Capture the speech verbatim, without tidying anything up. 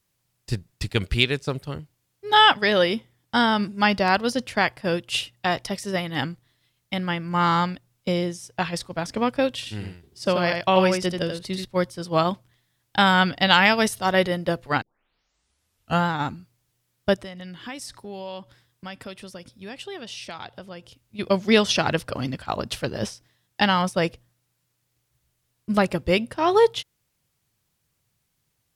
to to compete at some time? Not really. Um, my dad was a track coach at Texas A and M, and my mom is a high school basketball coach. Mm. So, so I, I always did, did those two sports as well. Um, and I always thought I'd end up running. Um, but then in high school, my coach was like, you actually have a shot of like, you a real shot of going to college for this. And I was like, like a big college?